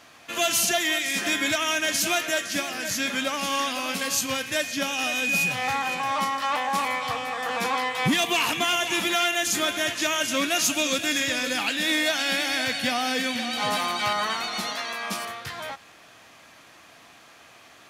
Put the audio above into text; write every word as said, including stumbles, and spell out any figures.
السيد بلون اسود الجاز بلون اسود الجاز يا ابو احمد بلون اسود الجاز والاسود ليل عليك يا يما